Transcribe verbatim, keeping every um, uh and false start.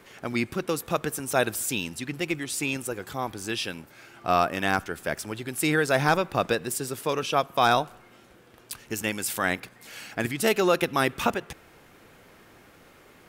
And we put those puppets inside of scenes. You can think of your scenes like a composition uh, in After Effects. And what you can see here is I have a puppet. This is a Photoshop file. His name is Frank. And if you take a look at my puppet